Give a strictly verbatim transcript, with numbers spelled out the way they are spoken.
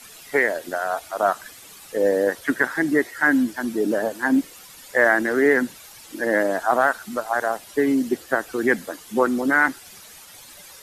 هەیە لە عێراق چونکە هەندێک هەند هەندێک لە هەند ئەیانەوێ عێراق بە ئاراستەی دیکتاتۆریەت بن بۆ نمونە